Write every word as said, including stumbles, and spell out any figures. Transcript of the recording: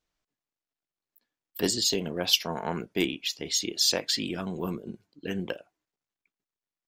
Visiting a restaurant on the beach, they see a sexy young woman, Linda.